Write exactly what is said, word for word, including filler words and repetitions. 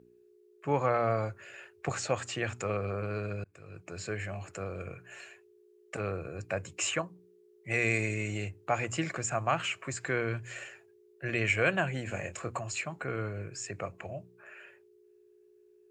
pour, heu, pour sortir de de de ce genre de de d'addiction et paraît-il que ça marche puisque les jeunes arrivent à être conscients que c'est pas bon